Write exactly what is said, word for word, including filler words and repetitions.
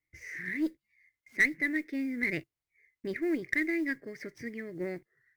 はい。埼玉県生まれ、日本医科大学を卒業後、